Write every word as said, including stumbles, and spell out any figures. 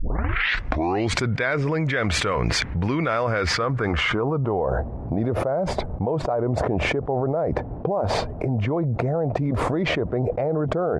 Pearls to dazzling gemstones, Blue Nile has something she'll adore. Need it fast? Most items can ship overnight. Plus, enjoy guaranteed free shipping and returns.